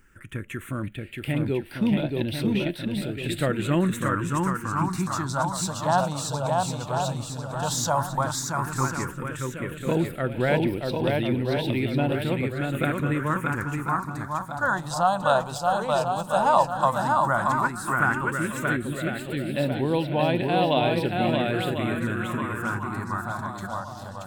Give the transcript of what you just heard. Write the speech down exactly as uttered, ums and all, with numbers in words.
architecture firm, architecture Kango Kuma and Associates, to start his own start his own firm. He teaches at Sagami University, just southwest south Tokyo. Tokyo. Both are graduates of the University of Manitoba, faculty of architecture. Prairie Design Lab is created with the help of the graduates, faculty, students, and worldwide allies of the University of Manitoba.